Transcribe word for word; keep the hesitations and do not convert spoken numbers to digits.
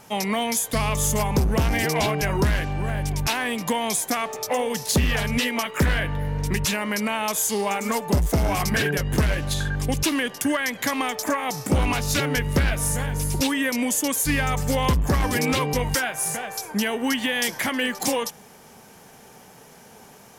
Non-stop, so I'm running all the red. I ain't gon' stop, O G, I need my cred. Me jam now, so I no go for, I made a pledge. Who to me two and come a crowd, boy, my share me vest. Who ye muso see a boy, crowd, we no go vest. Nya who ye ain't coming court.